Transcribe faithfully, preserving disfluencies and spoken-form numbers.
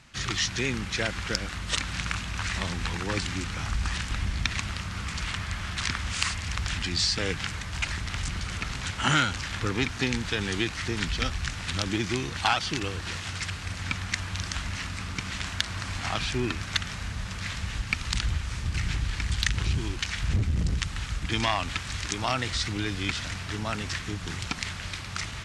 sixteenth chapter of Bhagavad Gita. It is said, pravittincha nivittincha navidu asuraja. Asur, asur, demand, demonic civilization, demonic people.